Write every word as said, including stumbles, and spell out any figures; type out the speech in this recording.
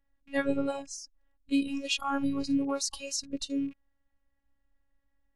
Nevertheless, the English army was in the worst case of a tomb.